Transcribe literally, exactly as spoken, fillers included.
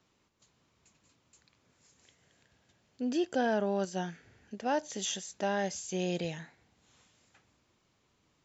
дикая роза двадцать шестая серия